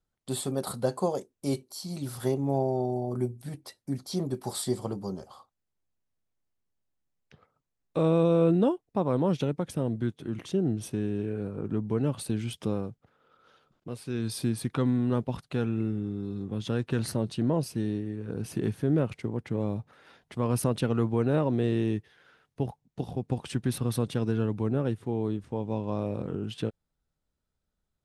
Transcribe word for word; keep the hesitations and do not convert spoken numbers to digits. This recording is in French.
de se mettre d'accord, est-il vraiment le but ultime de poursuivre le bonheur? Euh, non, pas vraiment. Je dirais pas que c'est un but ultime. C'est euh, le bonheur, c'est juste, euh, bah, c'est c'est c'est comme n'importe quel, bah, je dirais quel sentiment. C'est euh, c'est éphémère. Tu vois, tu vas tu vas ressentir le bonheur, mais pour pour pour que tu puisses ressentir déjà le bonheur, il faut il faut avoir, euh, je dirais